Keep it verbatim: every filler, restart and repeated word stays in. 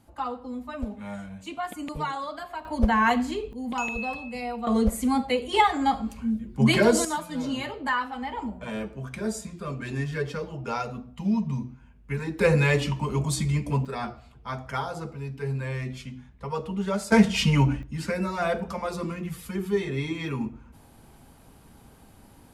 O cálculo não foi muito. É. Tipo assim, do valor da faculdade, o valor do aluguel, o valor de se manter. E a no... dentro assim, do nosso dinheiro dava, né, amor? É, porque assim também, né? A gente já tinha alugado tudo pela internet. Eu consegui encontrar a casa pela internet. Tava tudo já certinho. Isso ainda na época mais ou menos de fevereiro.